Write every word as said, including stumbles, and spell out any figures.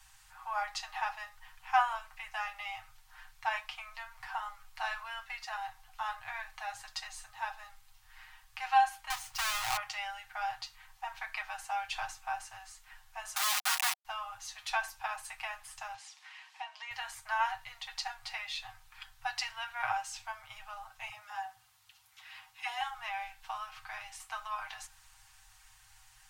who art in heaven, hallowed be thy name. Thy kingdom come, thy will be done, on earth as it is in heaven. Give us this day our daily bread, and forgive us our trespasses, as we forgive those who trespass against us. And lead us not into temptation, but deliver us from evil. Amen. Hail Mary, full of grace, the Lord is